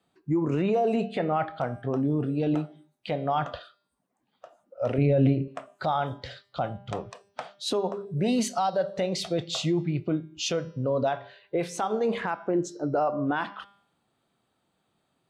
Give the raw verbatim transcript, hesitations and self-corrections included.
you really cannot control, you really cannot, really can't control. So these are the things which you people should know, that if something happens, the macro